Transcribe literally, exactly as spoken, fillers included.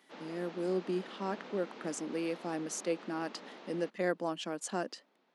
There will be hot work presently, if I mistake not, in the Père Blanchard's hut.